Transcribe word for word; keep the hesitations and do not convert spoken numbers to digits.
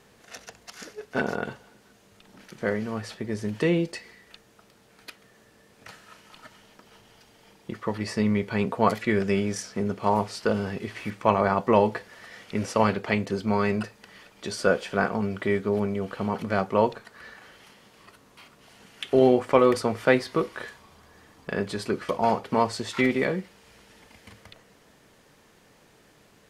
Uh, very nice figures indeed. You've probably seen me paint quite a few of these in the past. Uh, if you follow our blog, Inside a Painter's Mind, just search for that on Google and you'll come up with our blog. Or follow us on Facebook, uh, just look for Art Master Studio.